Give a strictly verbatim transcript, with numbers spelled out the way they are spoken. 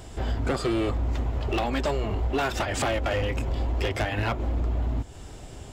ก็คือเราไม่ต้องลากสายไฟไปไกลๆนะครับ